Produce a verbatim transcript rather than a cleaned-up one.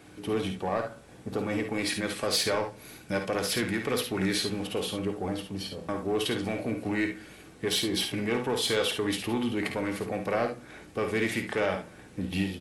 leitura de placa e também reconhecimento facial, né, para servir para as polícias numa situação de ocorrência policial. Em agosto eles vão concluir esse, esse primeiro processo, que é o estudo do equipamento que foi comprado, para verificar de